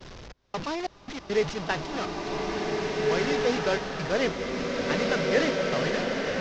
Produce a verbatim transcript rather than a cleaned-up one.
तपाईलाई धेरै चिन्ता किन? मैले केही गरे अनि त धेरै होइन।